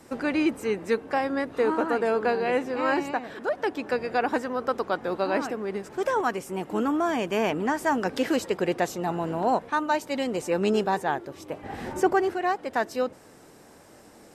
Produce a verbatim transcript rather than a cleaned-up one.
スクリーチじゅっかいめということでお伺いしました、はい、えー、どういったきっかけから始まったとかってお伺いしてもいいですか？はい、普段はですね、この前で皆さんが寄付してくれた品物を販売してるんですよ、ミニバザーとして。そこにふらって立ち寄って